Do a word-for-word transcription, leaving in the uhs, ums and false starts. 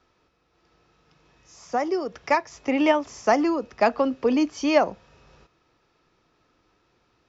салют как стрелял салют как он полетел